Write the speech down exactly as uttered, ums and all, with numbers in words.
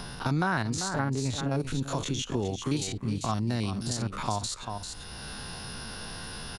A man standing at an open cottage door greeted me by name as I passed.